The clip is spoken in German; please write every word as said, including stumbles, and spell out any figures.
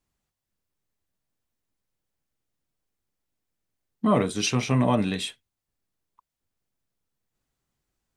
Ja, das ist schon schon ordentlich.